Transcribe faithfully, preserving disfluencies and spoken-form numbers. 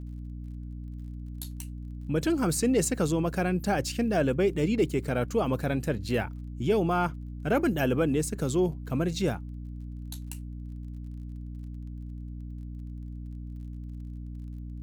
Mutum hamsin ne suka zo makaranta a cikin ɗalibai ɗari da ke karatu a makarantar jiya. Yau ma rabin ɗaliban ne suka zo kamar jiya.